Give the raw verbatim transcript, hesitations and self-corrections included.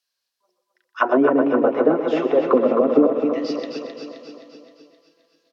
Anaiarekin batera, zurezko bergortua egiten zituzten.